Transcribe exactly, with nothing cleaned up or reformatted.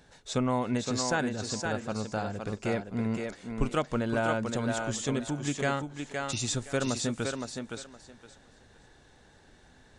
sono necessari da sempre da far notare, perché, perché mh, purtroppo nella, purtroppo diciamo, nella discussione, diciamo, pubblica, pubblica ci si sofferma ci sempre, sofferma sempre